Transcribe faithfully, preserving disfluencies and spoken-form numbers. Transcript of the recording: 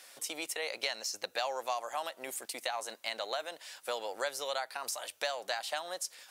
T V today. Again, this is the Bell Revolver helmet, new for two thousand eleven, available at revzilla dot com slash bell dash helmets.